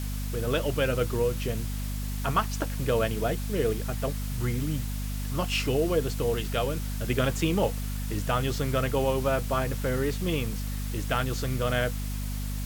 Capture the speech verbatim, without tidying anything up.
with a little bit of a grudge, and a match that can go anyway, really. I don't really... I'm not sure where the story's going. Are they going to team up? Is Danielson going to go over by nefarious means? Is Danielson going to